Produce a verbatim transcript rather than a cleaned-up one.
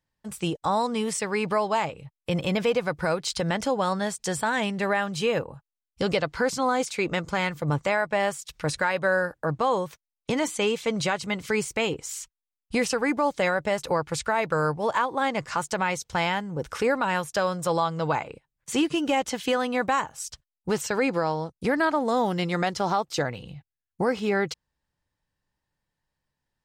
It's the all-new Cerebral Way, an innovative approach to mental wellness designed around you. You'll get a personalized treatment plan from a therapist, prescriber, or both in a safe and judgment-free space. Your Cerebral therapist or prescriber will outline a customized plan with clear milestones along the way, so you can get to feeling your best. With Cerebral, you're not alone in your mental health journey. We're here to